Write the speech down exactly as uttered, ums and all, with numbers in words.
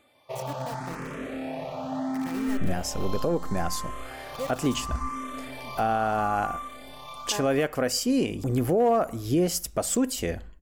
Мясо. Вы готовы к мясу? Отлично. А, человек в России, у него есть, по сути,